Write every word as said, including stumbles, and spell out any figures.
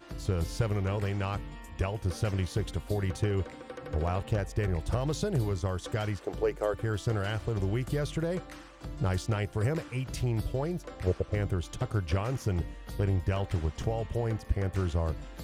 It's uh, seven and oh. They knocked Delta seventy-six to forty-two. The Wildcats' Daniel Thomason, who was our Scotty's Complete Car Care Center Athlete of the Week yesterday. Nice night for him, eighteen points. With the Panthers, Tucker Johnson leading Delta with twelve points. Panthers are